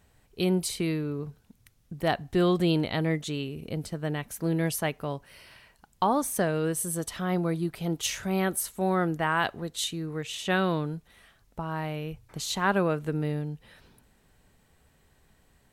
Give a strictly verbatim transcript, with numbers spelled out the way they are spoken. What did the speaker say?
into that building energy into the next lunar cycle. Also, this is a time where you can transform that which you were shown by the shadow of the moon